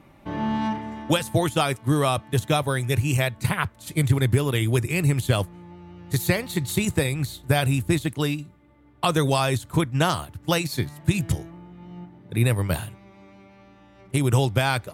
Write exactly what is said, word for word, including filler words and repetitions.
Wes Forsyth grew up discovering that he had tapped into an ability within himself to sense and see things that he physically otherwise could not, places, people that he never met. He would hold back